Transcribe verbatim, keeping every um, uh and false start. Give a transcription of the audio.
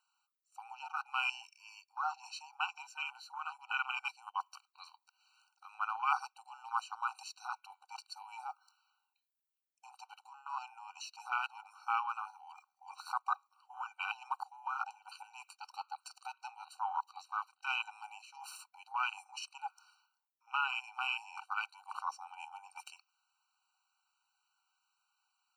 فمجرد ما يواجه شيء ما يقدر يسوي نفسه ولا يقول أنا ماني ذكي فبطل. أما لو واحد تقول له ما شاء الله أنت اجتهدت وقدرت تسويها، أنت بتقول له إنه الاجتهاد والمحاولة والخطأ هو اللي بيعلمك، هو اللي بيخليك تتقدم تتقدم وتتفوق. فبالتالي لما يشوف يواجه مشكلة ما ما يرفع يده يقول خلاص أنا ماني ذكي.